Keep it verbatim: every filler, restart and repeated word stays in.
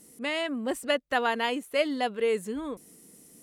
میں مثبت توانائی سے لبریز ہوں۔